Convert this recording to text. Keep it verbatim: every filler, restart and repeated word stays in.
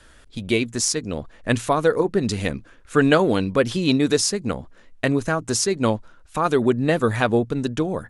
He gave the signal, and Father opened to him, for no one but he knew the signal, and without the signal, Father would never have opened the door.